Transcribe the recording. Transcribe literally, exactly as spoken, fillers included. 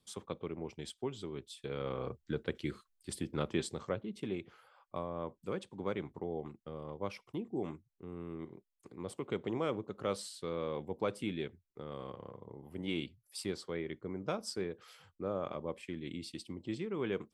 который можно использовать для таких действительно ответственных родителей. Давайте поговорим про вашу книгу. Насколько я понимаю, вы как раз воплотили в ней все свои рекомендации, да, обобщили и систематизировали.